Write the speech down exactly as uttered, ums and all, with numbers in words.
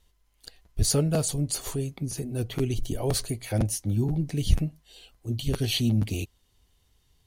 Besonders unzufrieden sind natürlich die ausgegrenzten Jugendlichen und die Regimegegner.